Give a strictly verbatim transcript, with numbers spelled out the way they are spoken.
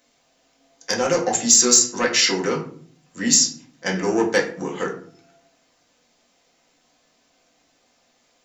Another officer's right shoulder, wrist, and lower back were hurt.